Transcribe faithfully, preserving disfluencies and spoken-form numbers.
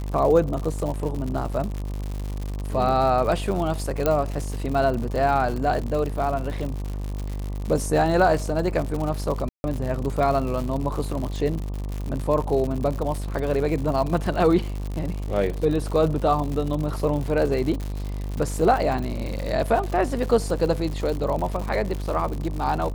اتعودنا قصه مفروغ منها فاهم. فمبقاش في منافسه كده، تحس في ملل بتاع، لا الدوري فعلا رخم. بس يعني لا السنه دي كان في منافسه وكان بيراميدز هياخدوه فعلا، لان هم خسروا ماتشين من فاركو ومن بنك مصر، حاجه غريبه جدا عامه قوي يعني ايوه في السكواد بتاعهم ده ان هم يخسروا من فرقه زي دي. بس لا يعني فاهم تحس في قصه كده، في شويه دراما، فالحاجات دي بصراحه بتجيب معانا